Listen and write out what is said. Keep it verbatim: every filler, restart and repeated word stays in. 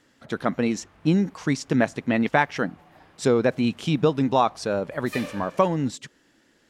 Companies increase domestic manufacturing so that the key building blocks of everything from our phones to